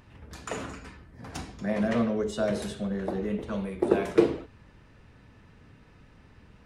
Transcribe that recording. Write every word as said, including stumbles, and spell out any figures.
Man, I don't know which size this one is. They didn't tell me exactly.